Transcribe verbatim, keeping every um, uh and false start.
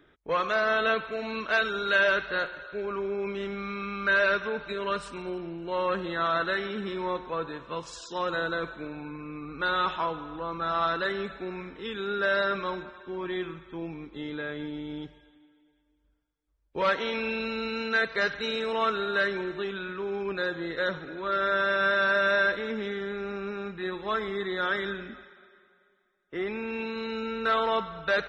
وما لكم ألا تأكلوا مما ذكر اسم الله عليه وقد فصل لكم ما حرم عليكم إلا ما اضطررتم إليه وإن كثيرا ليضلون بأهوائهم بغير علم إن ربك